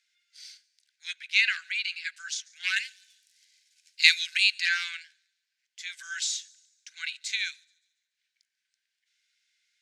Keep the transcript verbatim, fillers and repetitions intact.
We'll begin our reading at verse one, and we'll read down to verse twenty-two.